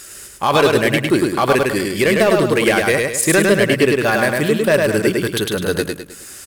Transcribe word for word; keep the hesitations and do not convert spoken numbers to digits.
அவரது நடிப்பு அவருக்கு இரண்டாவது முறையாக சிறந்த நடிகருக்கான பிலிம்பேர் விருதை பெற்றுத் தந்தது.